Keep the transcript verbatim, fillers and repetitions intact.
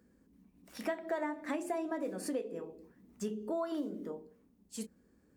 企画から開催までのすべてを実行委員と